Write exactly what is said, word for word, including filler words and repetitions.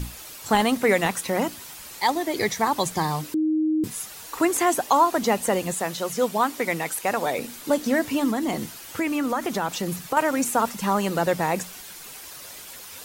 Planning for your next trip? Elevate your travel style. Quince has all the jet-setting essentials you'll want for your next getaway, like European linen, premium luggage options, buttery soft Italian leather bags,